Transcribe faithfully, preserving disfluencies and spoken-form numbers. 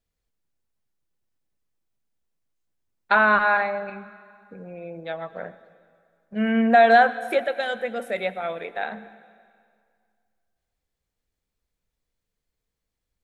Ay, mm, ya me acuerdo. Mm, la verdad, siento que no tengo serie favorita.